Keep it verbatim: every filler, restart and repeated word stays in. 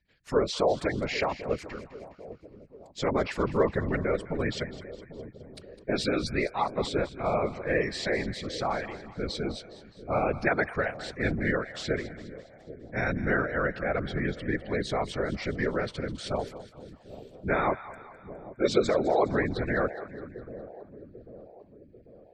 for assaulting the shoplifter. So much for broken windows policing. This is the opposite of a sane society. This is uh, Democrats in New York City. And Mayor Eric Adams, who used to be a police officer and should be arrested himself. Now, this is our Walgreens in New York.